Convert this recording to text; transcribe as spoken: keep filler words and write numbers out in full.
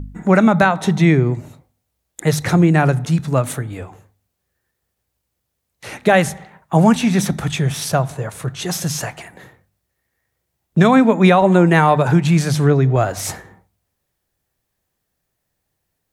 What I'm about to do is coming out of deep love for you. Guys, I want you just to put yourself there for just a second. Knowing what we all know now about who Jesus really was.